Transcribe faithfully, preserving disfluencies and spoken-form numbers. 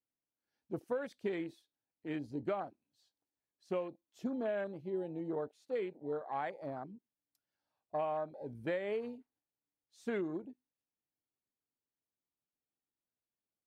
The first case is the guns. So two men here in New York State, where I am, um, they sued